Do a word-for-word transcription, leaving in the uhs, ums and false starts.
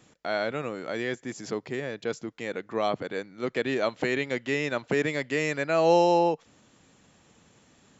I, I don't know, I guess this is okay. I just looking at the graph and then look at it, I'm fading again, I'm fading again, and oh